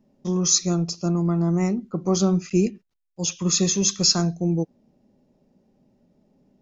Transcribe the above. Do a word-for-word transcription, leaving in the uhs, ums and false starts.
solucions de nomenament que posen fi als processos que s'han convocat.